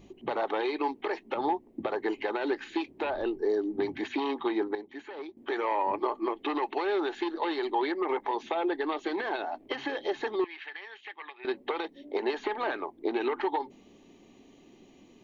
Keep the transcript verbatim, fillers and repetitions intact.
para pedir un préstamo para que el canal exista el, el veinticinco y el veintiséis, pero no, no, tú no puedes decir, oye, el gobierno es responsable que no hace nada. Ese, esa es mi diferencia con los directores en ese plano. En el otro